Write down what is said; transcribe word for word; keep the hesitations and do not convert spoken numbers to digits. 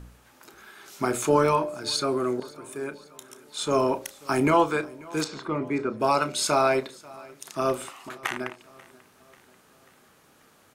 My foil, I'm still going to work with it. So I know that this is going to be the bottom side of my connector.